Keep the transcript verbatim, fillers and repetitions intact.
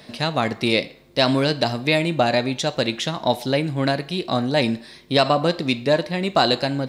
संख्या वाढतेय, त्यामुळे दहावी आणि बारावीच्या परीक्षा ऑफलाईन होणार की ऑनलाईन याबाबत विद्यार्थी आणि पालकांमध्ये